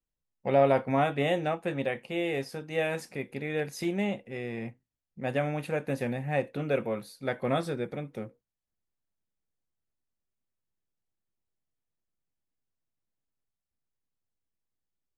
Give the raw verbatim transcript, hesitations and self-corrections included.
Hola, hola, ¿cómo vas? Bien, ¿no? Pues mira que esos días que quiero ir al cine, eh, me ha llamado mucho la atención esa de Thunderbolts. ¿La conoces de pronto?